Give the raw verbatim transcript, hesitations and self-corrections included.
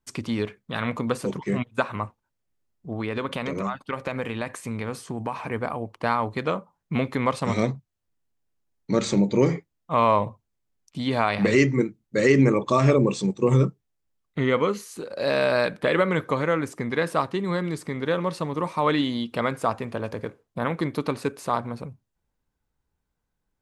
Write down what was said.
كتير يعني، ممكن بس تروحهم اوكي. زحمه ويا دوبك يعني، انت لو تمام. عايز تروح تعمل ريلاكسنج بس وبحر بقى وبتاع وكده، ممكن مرسى مطروح. اها. مرسى مطروح. اه فيها يعني. بعيد من بعيد من القاهرة مرسى مطروح ده؟ هي بص آه تقريبا من القاهرة لاسكندرية ساعتين، وهي من اسكندرية لمرسى مطروح حوالي كمان ساعتين ثلاثة كده، يعني ممكن توتال ست ساعات مثلا.